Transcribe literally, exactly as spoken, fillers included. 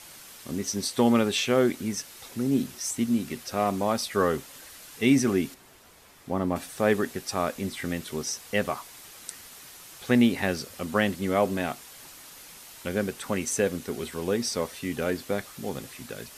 On this instalment of the show is Plini Sydney Guitar Maestro. Easily one of my favourite guitar instrumentalists ever. Plini has a brand new album out November twenty-seventh that was released, so a few days back, more than a few days